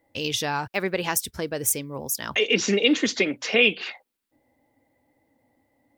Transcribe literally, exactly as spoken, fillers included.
Asia. Everybody has to play by the same rules now. It's an interesting take